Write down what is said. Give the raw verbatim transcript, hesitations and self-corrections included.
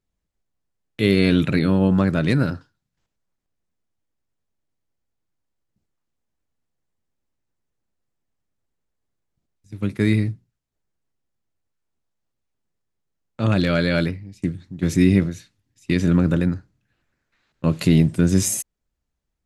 El río Magdalena. Ese fue el que dije. Ah, vale, vale, vale. Sí, yo sí dije, pues, sí es el Magdalena. Ok, entonces